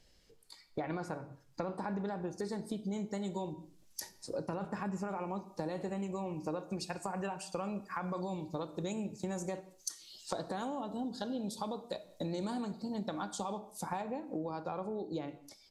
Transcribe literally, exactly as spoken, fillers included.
يعني مثلا طلبت حد بيلعب بلاي ستيشن، في اثنين تاني جم. طلبت حد يتفرج على ماتش، ثلاثه تاني جم. طلبت مش عارف واحد يلعب شطرنج، حبه جم. طلبت بينج، في ناس جت. فالتنوع ده مخلي ان اصحابك، ان مهما كان انت معاك صحابك في حاجه وهتعرفوا يعني